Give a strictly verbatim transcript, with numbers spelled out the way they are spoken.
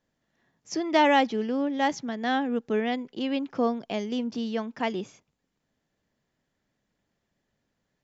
Sundarajulu Lakshmana Perumal, Irene Khong and Lim Yi Yong Charles.